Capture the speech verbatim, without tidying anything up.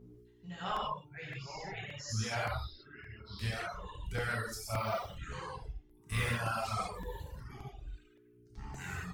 No, are you serious? Yeah, yeah. There's uh, in uh,